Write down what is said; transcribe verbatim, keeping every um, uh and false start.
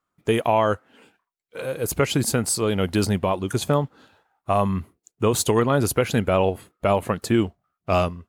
they are, especially since you know Disney bought Lucasfilm, um, those storylines, especially in Battle Battlefront two, um,